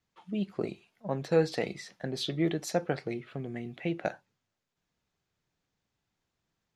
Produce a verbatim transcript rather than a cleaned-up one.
Weekly on Thursdays and distributed separately from the main paper.